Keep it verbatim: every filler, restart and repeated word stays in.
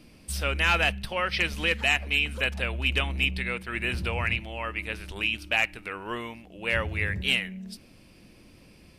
So now that torch is lit, that means that uh, we don't need to go through this door anymore because it leads back to the room where we're in.